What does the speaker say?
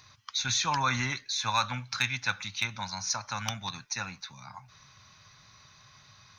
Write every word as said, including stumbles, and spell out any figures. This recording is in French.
Ce surloyer sera donc très vite appliqué dans un certain nombre de territoires.